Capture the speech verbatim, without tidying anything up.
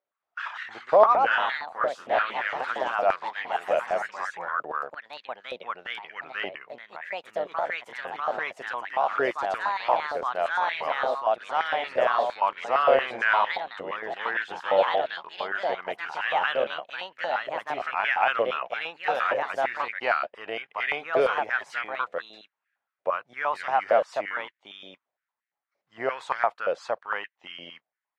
The problem now, of course, now you have hundreds of people that have existing hardware. What do they do? What do they do? What do they do? What do they do? And then it creates its own problems. It creates its own problems. Creates its own problems. Now, flawed design now, flawed design now. The lawyers involved. The lawyers are going to make this happen. I don't know. It ain't good. I do think, yeah, I don't know. It ain't good. I do think, yeah, it ain't. It ain't good. You have to separate the. But you also have to separate the. You also have to separate the.